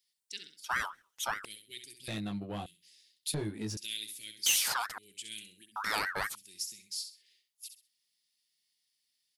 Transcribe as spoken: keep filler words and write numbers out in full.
Fan number one. Two is a daily focus or journal written off of these things.